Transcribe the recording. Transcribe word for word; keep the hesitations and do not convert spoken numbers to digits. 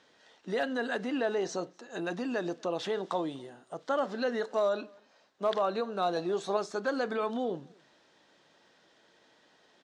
لأن الأدلة ليست الأدلة للطرفين قوية. الطرف الذي قال نضع اليمنى على اليسرى استدل بالعموم،